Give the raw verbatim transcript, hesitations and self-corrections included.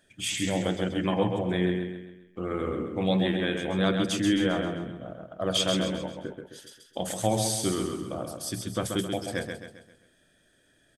Je suis, on va dire, du Maroc, on est, euh, comment dirais-je, on est habitué à, à la chaleur. Donc, euh, en France, euh, bah, c'est tout à fait le contraire.